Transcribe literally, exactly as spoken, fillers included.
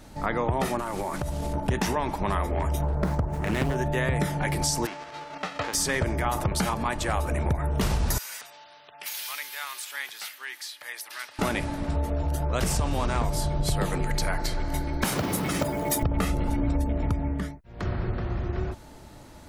I go home when I want, get drunk when I want, and end of the day, I can sleep. Because saving Gotham's not my job anymore. Hunting down strangest freaks pays the rent plenty. Let someone else serve and protect.